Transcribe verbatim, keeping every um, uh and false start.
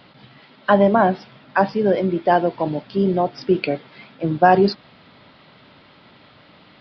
Además, ha sido invitado como keynote speaker en varios